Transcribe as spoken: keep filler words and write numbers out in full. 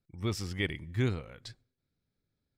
This is getting good.